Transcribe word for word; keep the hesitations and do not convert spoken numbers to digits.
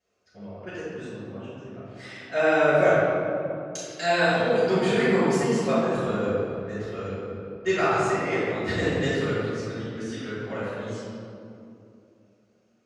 On aura peut-être besoin de moi, je ne sais pas. Heu, voilà. Heu, on donc je vais commencer histoire d'être, heu, d'être, heu, débarrassé, enfin d'être le plus disponible possible pour la famille.